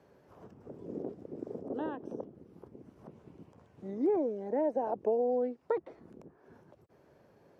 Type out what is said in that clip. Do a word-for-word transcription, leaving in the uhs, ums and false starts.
Max. Yeah, there's our boy. Pick.